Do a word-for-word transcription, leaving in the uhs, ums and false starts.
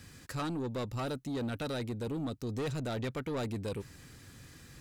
ಖಾನ್ ಒಬ್ಬ ಭಾರತೀಯ ನಟರಾಗಿದ್ದರು ಮತ್ತು ದೇಹದಾಢ್ಯಪಟುವಾಗಿದ್ದರು.